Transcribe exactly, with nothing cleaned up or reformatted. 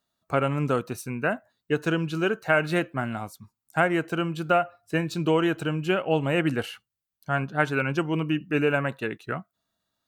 paranın da ötesinde yatırımcıları tercih etmen lazım. Her yatırımcı da senin için doğru yatırımcı olmayabilir. Yani her şeyden önce bunu bir belirlemek gerekiyor.